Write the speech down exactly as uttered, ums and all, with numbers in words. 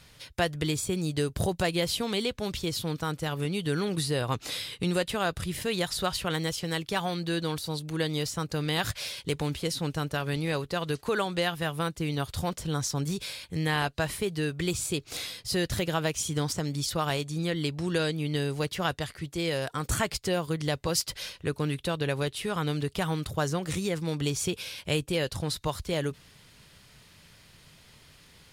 Pas de blessés ni de propagation, mais les pompiers sont intervenus de longues heures. Une voiture a pris feu hier soir sur la nationale quarante-deux dans le sens Boulogne-Saint-Omer. Les pompiers sont intervenus à hauteur de Colembert vers vingt et une heures trente. L'incendie n'a pas fait de blessés. Ce très grave accident samedi soir à Edignolles-les-Boulognes. Une voiture a percuté un tracteur rue de la Poste. Le conducteur de la voiture, un homme de quarante-trois ans, grièvement blessé, a été transporté à l'hôpital.